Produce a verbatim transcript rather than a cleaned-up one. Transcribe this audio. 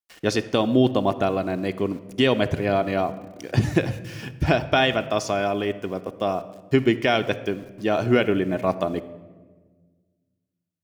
Ja sitten on muutama tällainen niin kuin geometriaan ja päivän tasaajaan liittyvä tota, hyvin käytetty ja hyödyllinen rata, niin